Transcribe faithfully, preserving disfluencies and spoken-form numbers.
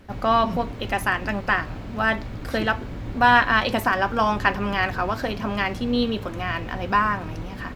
แล้วก็พวกเอกสารต่างๆว่าเคยรับว่าเอกสารรับรองการทำงานค่ะว่าเคยทำงานที่นี่มีผลงานอะไรบ้างอะไรเงี้ยค่ะ